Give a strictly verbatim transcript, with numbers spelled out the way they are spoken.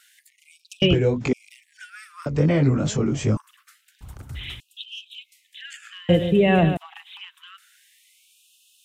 sí. pero que va a tener una solución. Decía